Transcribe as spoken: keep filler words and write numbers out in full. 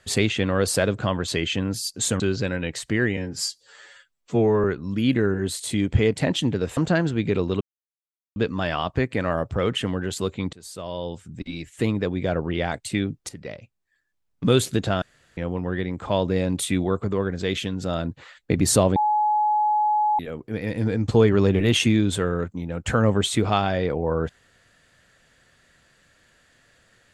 conversation or a set of conversations, and an experience for leaders to pay attention to the, sometimes we get a little bit myopic in our approach and we're just looking to solve the thing that we got to react to today. Most of the time, you know, when we're getting called in to work with organizations on maybe solving, you know, employee related issues, or, you know, turnover's too high, or